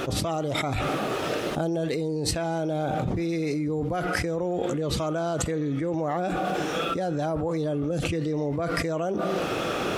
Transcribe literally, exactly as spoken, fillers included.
الصالحة أن الإنسان في يبكر لصلاة الجمعة يذهب إلى المسجد مبكرا